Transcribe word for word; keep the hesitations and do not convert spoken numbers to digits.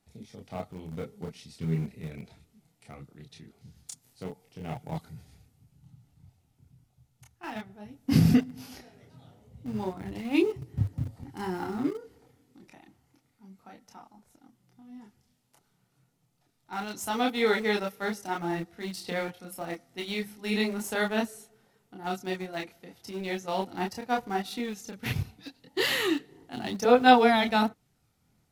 I think she'll talk a little bit what she's doing in Calgary too. So, Janelle, welcome. Hi, everybody. Morning. Um, okay, I'm quite tall, so, oh yeah. I don't, some of you were here the first time I preached here, which was like the youth leading the service when I was maybe like fifteen years old, and I took off my shoes to preach. And I don't know where I got